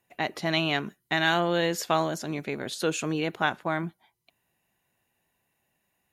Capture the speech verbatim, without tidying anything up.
at ten a.m. And always follow us on your favorite social media platform.